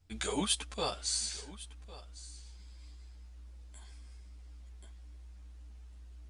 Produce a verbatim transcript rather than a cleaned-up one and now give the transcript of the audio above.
Ghost Bus. Ghost Bus.